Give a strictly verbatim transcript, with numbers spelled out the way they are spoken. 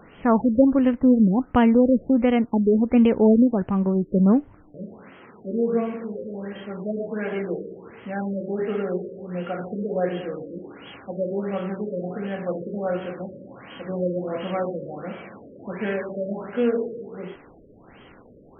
സൗഹൃദം പുലർത്തിയിരുന്ന പള്ളിയൂർ യശോധരൻ അദ്ദേഹത്തിന്റെ ഓർമ്മകൾ പങ്കുവയ്ക്കുന്നു. ഒരു ദിവസം ഞാൻ പോയിട്ടൊരു കണക്കിന്റെ വായിച്ചു നോക്കി. അപ്പോൾ അതുകൊണ്ട് പറഞ്ഞത് കണക്കിൽ ഞാൻ പഠിക്കുന്ന വായിച്ചപ്പോൾ അത് വളരെ മോശമായിട്ടുണ്ടാണ്. പക്ഷേ നമുക്ക്